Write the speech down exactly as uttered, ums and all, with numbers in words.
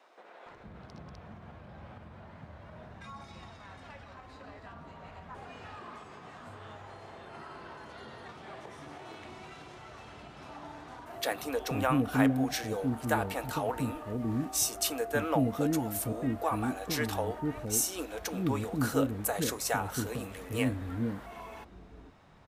展厅的中央还布置有一大片桃林，喜庆的灯笼和祝福挂满了枝头，吸引了众多游客在树下合影留念。